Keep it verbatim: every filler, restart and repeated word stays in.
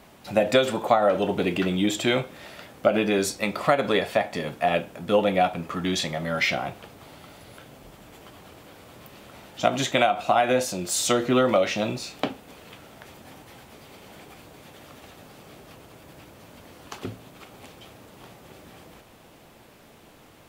that does require a little bit of getting used to, but it is incredibly effective at building up and producing a mirror shine. So I'm just going to apply this in circular motions.